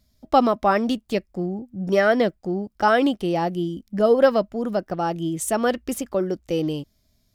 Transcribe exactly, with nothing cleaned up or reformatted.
ನಿರುಪಮ ಪಾಂಡಿತ್ಯಕ್ಕೂ ಜ್ಞಾನಕ್ಕೂ ಕಾಣಿಕೆಯಾಗಿ ಗೌರವಪೂರ್ವಕವಾಗಿ ಸಮರ್ಪಿಸಿಕೊಳ್ಳುತ್ತೇನೆ.